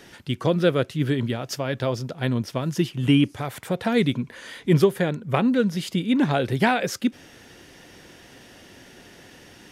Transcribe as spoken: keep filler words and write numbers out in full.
die Konservative im Jahr zweitausendeinundzwanzig lebhaft verteidigen. Insofern wandeln sich die Inhalte. Ja, es gibt